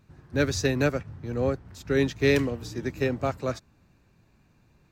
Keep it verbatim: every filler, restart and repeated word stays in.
never say never, you know. Strange came, obviously they came back last